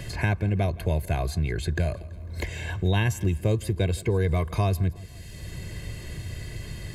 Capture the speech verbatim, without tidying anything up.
happened about twelve thousand years ago. Lastly, folks, we've got a story about cosmic